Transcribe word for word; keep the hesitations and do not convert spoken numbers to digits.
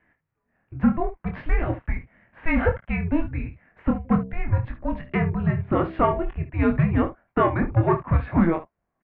ਜਦੋਂ ਪਿਛਲੇ ਹਫ਼ਤੇ ਸਿਹਤ ਕੇਂਦਰ ਦੀ ਸੰਪੱਤੀ ਵਿੱਚ ਕੁਝ ਐਂਬੂਲੈਂਸਾਂ ਸ਼ਾਮਲ ਕੀਤੀਆਂ ਗਈਆਂ ਤਾਂ ਮੈਂ ਬਹੁਤ ਖੁਸ਼ ਹੋਇਆ।